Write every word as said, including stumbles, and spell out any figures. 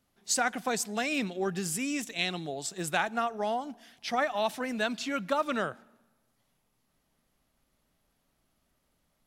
Sacrifice lame or diseased animals. Is that not wrong? Try offering them to your governor.